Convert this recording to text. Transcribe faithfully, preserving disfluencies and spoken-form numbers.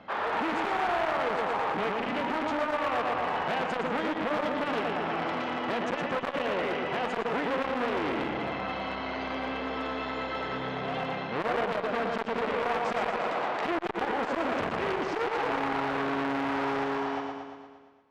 He scores! Picking the Butcher up has a three-point night. And Tampa Bay has a three-one lead. What a defensive to the box out.